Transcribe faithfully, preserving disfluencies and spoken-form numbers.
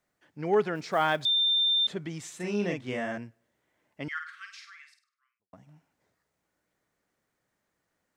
northern tribes to be seen again, and your country is crumbling.